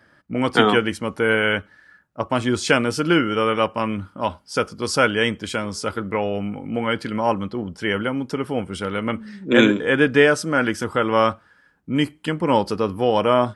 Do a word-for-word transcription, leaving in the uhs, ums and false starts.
Många tycker ja. liksom att, det, att man just känner sig lurad eller att man, ja, sättet att sälja inte känns särskilt bra. Och många är till och med allmänt otrevliga mot telefonförsäljare. Men mm. är, är det det som är liksom själva nyckeln på något sätt, att vara